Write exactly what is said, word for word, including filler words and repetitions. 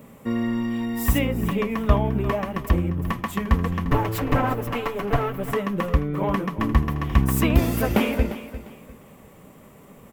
Sitting here lonely at a table for two, watching lovers being lovers in the corner booth. Seems like even